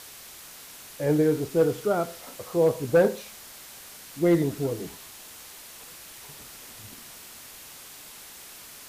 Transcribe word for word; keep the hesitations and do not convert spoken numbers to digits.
And there's a set of straps across the bench waiting for me.